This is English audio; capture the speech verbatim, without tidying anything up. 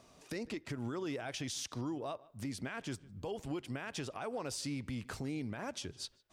think it could really actually screw up these matches, both which matches I want to see be clean matches.